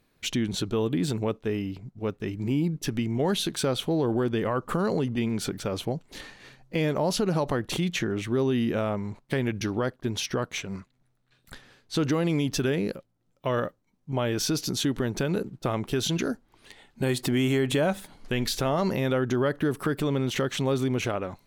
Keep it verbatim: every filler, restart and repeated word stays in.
students' abilities and what they what they need to be more successful or where they are currently being successful, and also to help our teachers really um, kind of direct instruction. So joining me today are my assistant superintendent, Tom Kissinger. Nice to be here, Jeff. Thanks, Tom. And our director of curriculum and instruction, Leslie Machado.